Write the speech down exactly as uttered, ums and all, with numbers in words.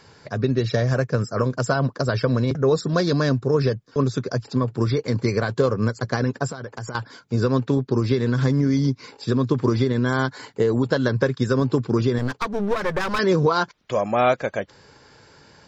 abin da ya shayi harkar tsaron ƙasa ƙasashenmu ne da wasu mayan project wanda suke ake cewa project integrator na tsakanin ƙasa da ƙasa, ya zamanto project ne na hanyoyi, ya zamanto project ne na wutar lantarki, zamanto project ne na abubuwa da dama ne huwa. To amma kaka